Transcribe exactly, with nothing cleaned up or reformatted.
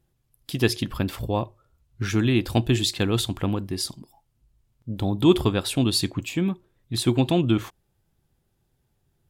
quitte à ce qu'ils prennent froid, gelés et trempés jusqu'à l'os en plein mois de décembre. Dans d'autres versions de ces coutumes, ils se contentent de